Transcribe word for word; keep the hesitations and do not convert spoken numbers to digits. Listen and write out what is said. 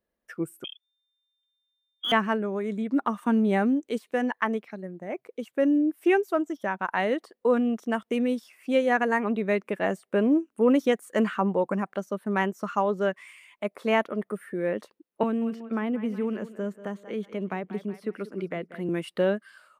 Tust du. Ja, hallo, ihr Lieben, auch von mir. Ich bin Annika Limbeck. Ich bin vierundzwanzig Jahre alt und nachdem ich vier Jahre lang um die Welt gereist bin, wohne ich jetzt in Hamburg und habe das so für mein Zuhause erklärt und gefühlt. Und meine Vision ist es, dass ich den weiblichen Zyklus in die Welt bringen möchte